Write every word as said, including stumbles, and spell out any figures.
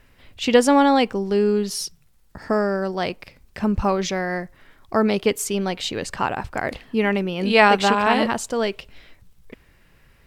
She doesn't want to like lose her like composure or make it seem like she was caught off guard. You know what I mean? Yeah, like that... she kind of has to like